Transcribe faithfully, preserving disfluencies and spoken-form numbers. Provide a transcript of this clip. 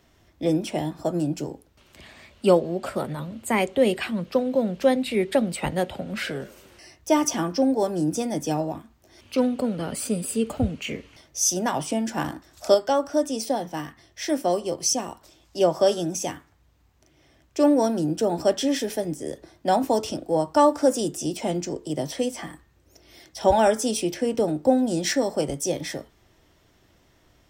人权和民主有无可能在对抗中共专制政权的同时，加强中国民间的交往，中共的信息控制、洗脑宣传和高科技算法是否有效，有何影响？中国民众和知识分子能否挺过高科技极权主义的摧残，从而继续推动公民社会的建设？